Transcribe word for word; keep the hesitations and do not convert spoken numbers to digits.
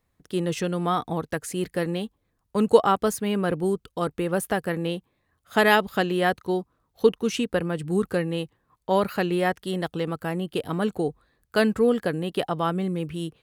کی نشوونما اور تکثیر کرنے، ان کو آپس میں مربوط اور پیوستہ کرنے، خراب خلیات کو خودکشی پر مجبور کرنے اور خلیات کی نقل مکانی کے عمل کو کنٹرول کرنے کے عوامل میں بھی